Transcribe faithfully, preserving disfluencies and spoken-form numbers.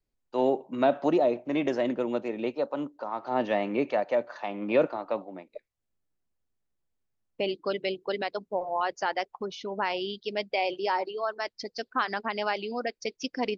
तो मैं पूरी आइटनरी डिजाइन करूंगा तेरे लिए कि अपन कहाँ कहाँ जाएंगे, क्या क्या खाएंगे और कहाँ कहाँ घूमेंगे। बिल्कुल बिल्कुल, मैं तो बहुत ज्यादा खुश हूँ भाई कि मैं दिल्ली आ रही हूँ और मैं अच्छा अच्छा खाना खाने वाली हूँ और अच्छी अच्छी